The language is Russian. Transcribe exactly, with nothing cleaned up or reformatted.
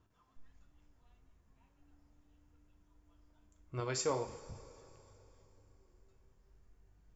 новоселов